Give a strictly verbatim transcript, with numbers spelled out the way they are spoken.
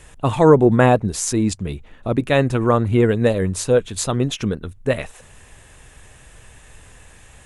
A horrible madness seized me. I began to run here and there in search of some instrument of death.